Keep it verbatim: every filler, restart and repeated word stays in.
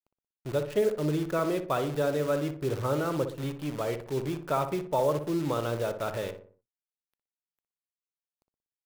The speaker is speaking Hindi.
दक्षिण अमेरिका में पाई जाने वाली पिरान्हा मछली की बाइट को भी काफ़ी पावरफुल माना जाता है।